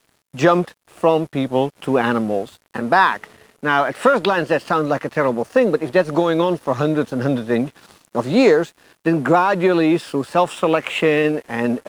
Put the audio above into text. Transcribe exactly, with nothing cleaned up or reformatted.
jumped from people to animals and back. Now, at first glance, that sounds like a terrible thing, but if that's going on for hundreds and hundreds of years, then gradually, through self-selection and